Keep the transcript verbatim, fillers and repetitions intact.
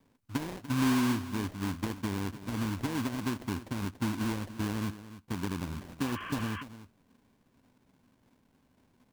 That news was ridiculous. I mean, Joe Roberts was trying to sue E S P N to get it on SportsCenter.